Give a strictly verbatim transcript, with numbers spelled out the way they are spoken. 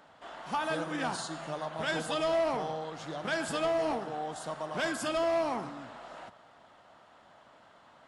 Hallelujah. Praise the Lord. Praise the Lord. Praise the Lord.